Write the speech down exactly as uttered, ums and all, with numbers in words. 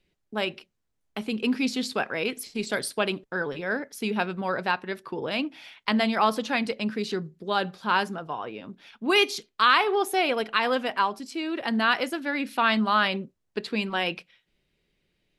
like, I think increase your sweat rate. So you start sweating earlier. So you have a more evaporative cooling. And then you're also trying to increase your blood plasma volume, which I will say, like, I live at altitude, and that is a very fine line between like